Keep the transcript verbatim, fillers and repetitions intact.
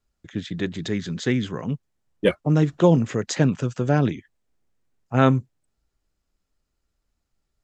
because you did your T's and C's wrong. Yeah. And they've gone for a tenth of the value. Um,